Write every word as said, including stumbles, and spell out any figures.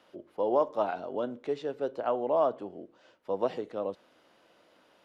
فوقع وانكشفت عوراته فضحك رسول